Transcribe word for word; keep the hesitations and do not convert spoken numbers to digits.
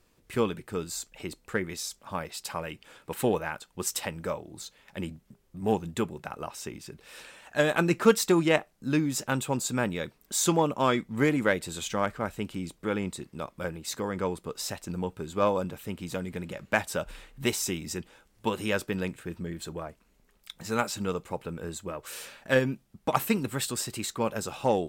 purely because his previous highest tally before that was ten goals, and he more than doubled that last season. Uh, and they could still yet lose Antoine Semenyo, someone I really rate as a striker. I think he's brilliant at not only scoring goals but setting them up as well, and I think he's only going to get better this season, but he has been linked with moves away. So that's another problem as well. Um, but I think the Bristol City squad as a whole